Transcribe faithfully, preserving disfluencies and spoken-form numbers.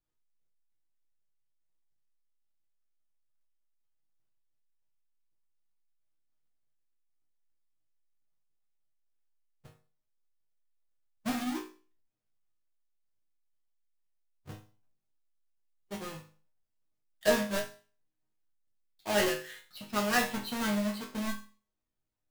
Uhum. Olha, te falar que ultimamente eu tenho